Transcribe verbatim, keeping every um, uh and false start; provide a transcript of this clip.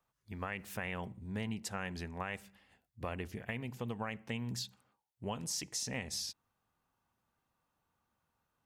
You might fail many times in life, but if you're aiming for the right things, one success